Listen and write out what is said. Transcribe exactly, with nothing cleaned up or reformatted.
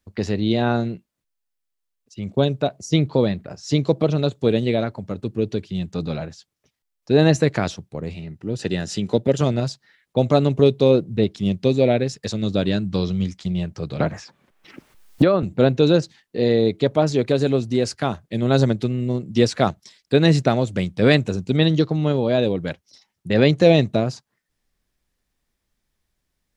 que serían cincuenta, cinco ventas. Cinco personas podrían llegar a comprar tu producto de quinientos dólares. Entonces, en este caso, por ejemplo, serían cinco personas comprando un producto de quinientos dólares. Eso nos darían dos mil quinientos dólares. John, pero entonces, eh, ¿qué pasa si yo quiero hacer los diez K en un lanzamiento diez K? Entonces necesitamos veinte ventas. Entonces, miren yo cómo me voy a devolver. De veinte ventas,